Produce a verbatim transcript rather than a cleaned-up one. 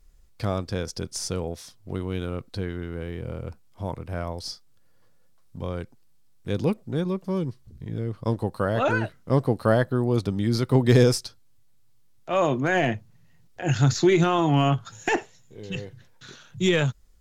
contest itself. We went up to a uh, haunted house, but it looked it looked fun. You know, Uncle Cracker. What? Uncle Cracker was the musical guest. Oh man, Sweet Home, huh? yeah. yeah.